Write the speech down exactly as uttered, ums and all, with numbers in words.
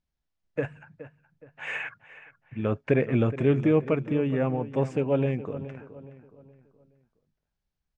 Los tres, en los tres últimos partidos llevamos doce goles en contra.